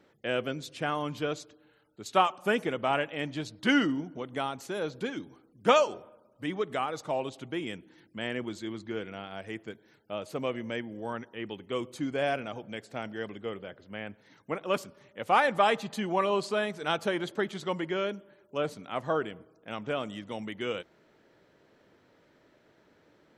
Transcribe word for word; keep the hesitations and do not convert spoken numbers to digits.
Evans challenged us to stop thinking about it and just do what God says do. Go. Be what God has called us to be. And man, it was it was good. And I, I hate that uh, some of you maybe weren't able to go to that. And I hope next time you're able to go to that. Because man, when, listen, if I invite you to one of those things and I tell you this preacher's going to be good, listen, I've heard him. And I'm telling you, he's going to be good.